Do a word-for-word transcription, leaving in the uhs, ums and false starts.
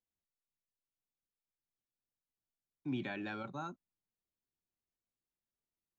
Mira, la verdad,